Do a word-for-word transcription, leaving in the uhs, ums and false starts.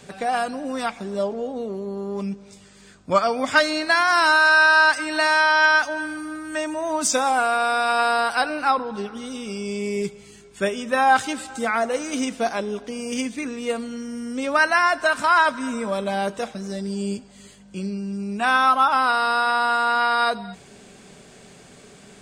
كانوا يحذرون وأوحينا إلى أم موسى أن أرضعيه فإذا خفت عليه فألقيه في اليم ولا تخافي ولا تحزني إنا راد